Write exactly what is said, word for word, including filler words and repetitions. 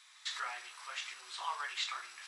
driving question was already starting to